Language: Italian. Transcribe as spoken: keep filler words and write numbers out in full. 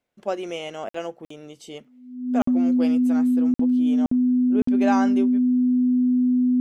un po' di meno, erano quindici, però comunque iniziano a essere un pochino. Lui più grande, più